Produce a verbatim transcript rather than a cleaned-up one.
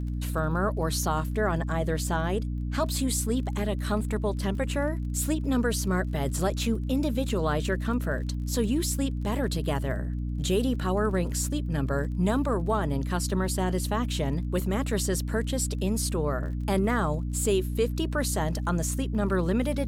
Firmer or softer on either side? Helps you sleep at a comfortable temperature? Sleep Number smart beds let you individualize your comfort, so you sleep better together. J D Power ranks Sleep Number number one in customer satisfaction with mattresses purchased in-store. And now, save fifty percent on the Sleep Number limited